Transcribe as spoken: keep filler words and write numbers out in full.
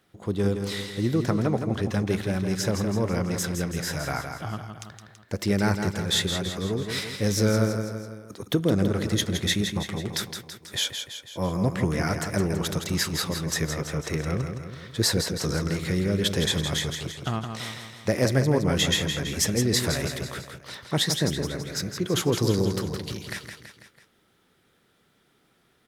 hogy egy idő után már nem a konkrét emlékre emlékszel, hanem arra emlékszel, hogy emlékszel rá. Aha. Tehát ilyen áttételessé válik a dolog. Ez több olyan ember, akit ismerek, és írt naplót, és a naplóját elolvasta tíz-húsz-harminc évvel elteltével, és összeveszett az emlékeivel, és teljesen más jött ki. Aha. De ez meg normális is emberi, hiszen egyrészt felejtünk. Másrészt nem jól emlékszünk. Piros volt az az autó, kék.